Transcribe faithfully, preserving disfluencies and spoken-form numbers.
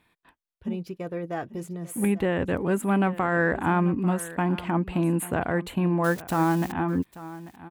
putting together that business. We did. It was one of our um, most fun campaigns that our team worked on. Um,